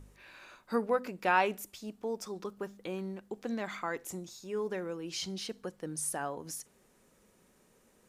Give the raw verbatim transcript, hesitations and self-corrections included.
Her work guides people to look within, open their hearts, and heal their relationship with themselves.